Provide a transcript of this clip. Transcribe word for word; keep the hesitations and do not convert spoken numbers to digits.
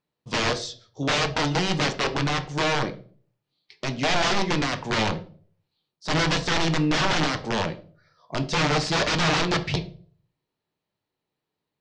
of us who are believers, but we're not growing. And you know you're not growing. Some of us don't even know we're not growing until we say, oh no, I'm the people.